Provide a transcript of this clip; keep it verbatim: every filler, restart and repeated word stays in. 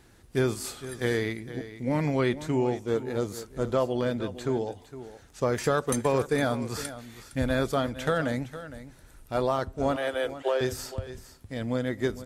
is a one-way tool that is a double-ended tool. So I sharpen both ends, and as I'm turning, I lock one end in place, and when it gets